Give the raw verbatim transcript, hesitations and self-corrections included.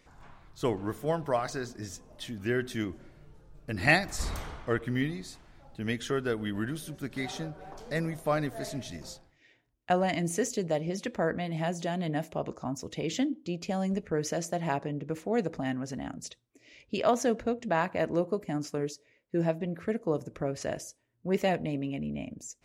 So reform process is to, there to enhance our communities, to make sure that we reduce duplication and we find efficiencies. Alain insisted that his department has done enough public consultation, detailing the process that happened before the plan was announced. He also poked back at local councillors who have been critical of the process, without naming any names.